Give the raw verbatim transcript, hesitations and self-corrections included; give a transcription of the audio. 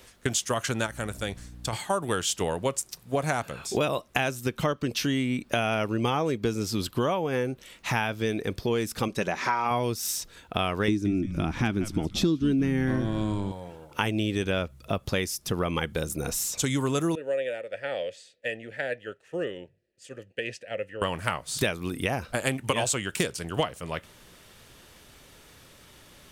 construction, that kind of thing, to hardware store? What's what happens? Well, as the carpentry uh, remodeling business was growing, having employees come to the house, uh, raising, uh, having small children there, oh. I needed a, a place to run my business. So you were literally running it out of the house, and you had your crew sort of based out of your own house. Yeah, yeah. And but yeah. also your kids and your wife, and like.